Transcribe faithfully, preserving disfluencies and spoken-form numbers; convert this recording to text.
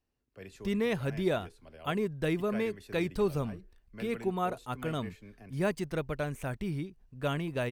तिने हदिया आणि दैवमे कैथोझम के कुमार आकणम ह्या चित्रपटांसाठीही गाणी गायली.